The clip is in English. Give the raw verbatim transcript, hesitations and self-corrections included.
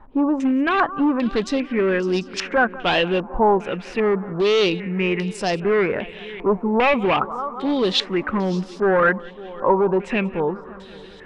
He was not even particularly struck by the Pole's absurd wig made in Siberia, with love locks foolishly combed forward over the temples.